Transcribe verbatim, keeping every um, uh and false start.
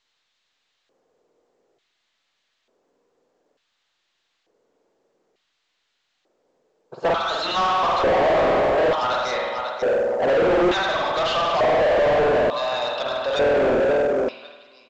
الصراحة عايزين نعرف على كام؟ على كام؟ أنا بقول إن إحنا ما نقدرش نرفع ثمانية آلاف جنيه.